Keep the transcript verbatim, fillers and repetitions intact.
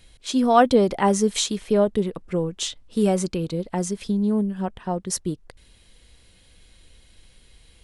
She halted as if she feared to approach. He hesitated as if he knew not how to speak.